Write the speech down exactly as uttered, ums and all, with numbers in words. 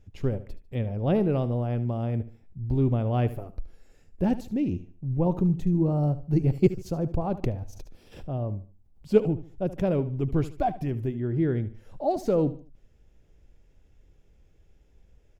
tripped, and I landed on the landmine, blew my life up. That's me. Welcome to uh, the A S I podcast. Um, so that's kind of the perspective that you're hearing. Also,